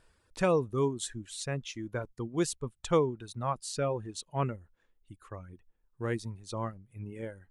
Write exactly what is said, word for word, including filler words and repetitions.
"Tell those who sent you that the wisp of tow does not sell his honor," he cried, raising his arm in the air.